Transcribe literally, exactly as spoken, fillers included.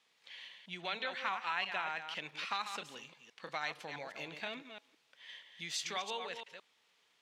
You wonder how iGod can possibly provide for more income? You struggle with